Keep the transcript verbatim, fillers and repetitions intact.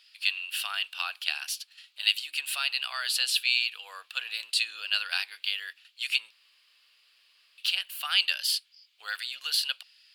you can find podcasts. And if you can find an R S S feed or put it into another aggregator, you can you can't find us wherever you listen to podcasts.